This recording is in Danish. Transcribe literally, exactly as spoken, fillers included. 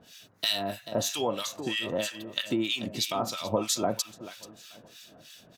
er, er stor nok til, at, at det egentlig kan svare sig at holde så langt.